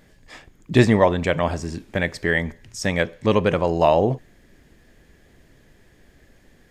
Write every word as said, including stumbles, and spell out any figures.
Disney World in general has been experiencing a little bit of a lull.